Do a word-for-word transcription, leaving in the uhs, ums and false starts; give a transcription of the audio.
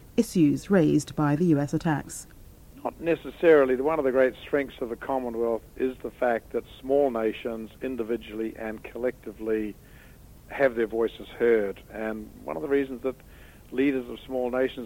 issues raised by the U S attacks. Not necessarily. One of the great strengths of the Commonwealth is the fact that small nations, individually and collectively, have their voices heard. And one of the reasons that leaders of small nations